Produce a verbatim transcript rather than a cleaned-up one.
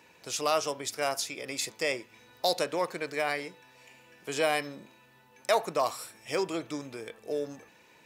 de salarisadministratie en I C T altijd door kunnen draaien. We zijn elke dag heel drukdoende om